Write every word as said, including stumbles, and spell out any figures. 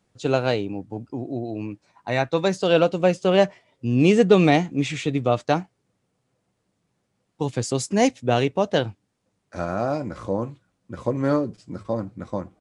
של הרעים, הוא, הוא, הוא, הוא היה טוב בהיסטוריה, לא טוב בהיסטוריה. מי זה דומה? מישהו שדיבבת? פרופסור סנייפ בהארי פוטר. אה, נכון, נכון מאוד, נכון, נכון.